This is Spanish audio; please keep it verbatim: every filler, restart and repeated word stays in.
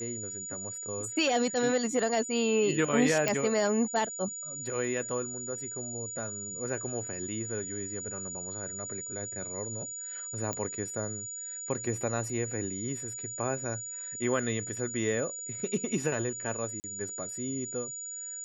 y nos sentamos todos. Sí, a mí también Y, me lo hicieron y así, yo uy, veía, casi yo, me da un infarto. yo veía a todo el mundo así como tan, o sea, como feliz, pero yo decía, pero nos vamos a ver una película de terror, ¿no? O sea, ¿por qué están, por qué están así de felices? ¿Qué pasa? Y bueno, y empieza el video y sale el carro así despacito.